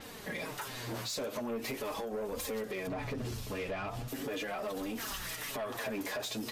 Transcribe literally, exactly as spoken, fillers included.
area. So if I'm going to take a whole roll of TheraBand, I can lay it out, measure out the length. If I were cutting custom